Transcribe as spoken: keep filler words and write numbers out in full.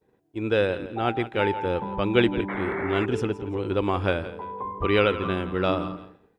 இந்த நாட்டிற்கு அளித்த பங்களிப்பிற்கு நன்றி செலுத்தும் விதமாக பொறியாளர் தின விழா